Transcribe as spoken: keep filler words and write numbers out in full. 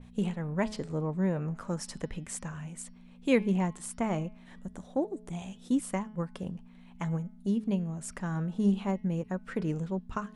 He had a wretched little room close to the pigsties. Here he had to stay, but the whole day he sat working, and when evening was come, he had made a pretty little pot